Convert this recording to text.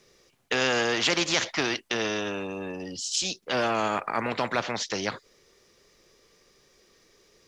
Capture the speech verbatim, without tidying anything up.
euh, j'allais dire que euh, si euh, un montant plafond, c'est-à-dire